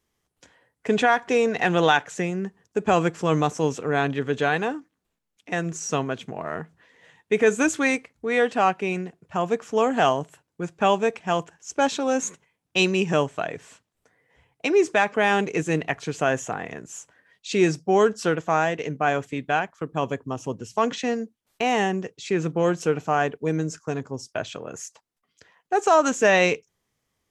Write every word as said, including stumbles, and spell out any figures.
contracting and relaxing the pelvic floor muscles around your vagina, and so much more. Because this week we are talking pelvic floor health with pelvic health specialist Amy Hill-Fife. Amy's background is in exercise science. She is board certified in biofeedback for pelvic muscle dysfunction, and she is a board certified women's clinical specialist. That's all to say,